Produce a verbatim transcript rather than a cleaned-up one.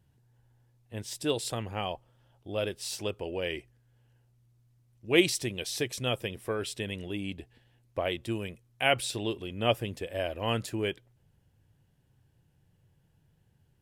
and still somehow let it slip away, wasting a six nothing first inning lead by doing absolutely nothing to add on to it.